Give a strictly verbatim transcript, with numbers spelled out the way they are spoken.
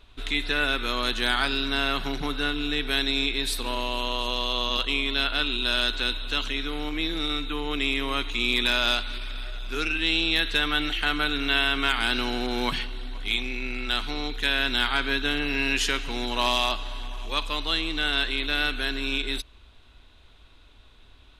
الكتاب وجعلناه هدى لبني إسرائيل ألا تتخذوا من دوني وكيلا ذرية من حملنا مع نوح إنه كان عبدا شكورا وقضينا إلى بني إسرائيل